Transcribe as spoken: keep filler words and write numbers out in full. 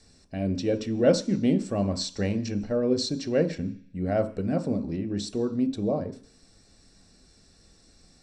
And yet you rescued me from a strange and perilous situation. You have benevolently restored me to life.